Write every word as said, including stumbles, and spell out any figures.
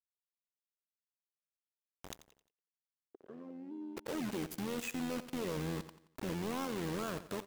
Ó dẹ̀ tí ó ṣú lókè ọ̀run pẹ̀lú àwòrán àtọ́ka